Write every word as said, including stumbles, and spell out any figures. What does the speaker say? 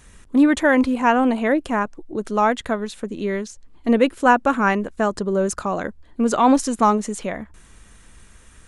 When he returned, he had on a hairy cap with large covers for the ears and a big flap behind that fell to below his collar and was almost as long as his hair.